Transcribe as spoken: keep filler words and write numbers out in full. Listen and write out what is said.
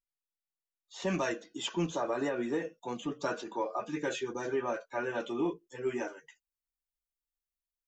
Zenbait hizkuntza-baliabide kontsultatzeko aplikazio berri bat kaleratu du elhuyarrek.